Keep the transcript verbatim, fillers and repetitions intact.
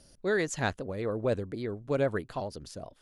Where is Hathaway, or Weatherby, or whatever he calls himself?